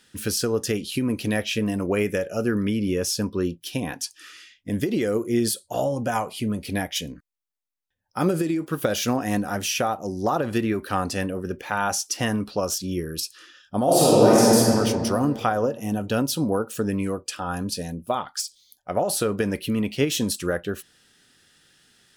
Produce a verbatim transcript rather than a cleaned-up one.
facilitate human connection in a way that other media simply can't. And video is all about human connection. I'm a video professional and I've shot a lot of video content over the past ten plus years. I'm also a licensed commercial drone pilot and I've done some work for the New York Times and Vox. I've also been the communications director